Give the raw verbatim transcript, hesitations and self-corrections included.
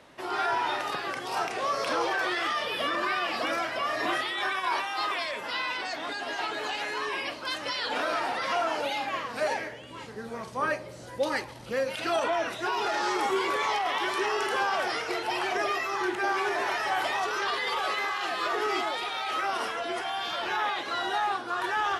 You want to fight? Fight! Okay, let's go! Let's go!